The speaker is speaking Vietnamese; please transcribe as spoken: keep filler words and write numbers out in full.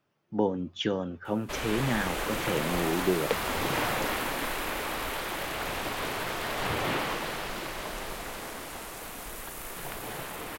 Bồn chồn không thế nào có thể ngủ được